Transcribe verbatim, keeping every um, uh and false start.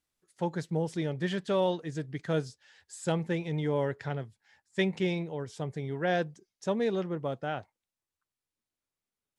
focused mostly on digital? Is it because something in your kind of thinking or something you read? Tell me a little bit about that.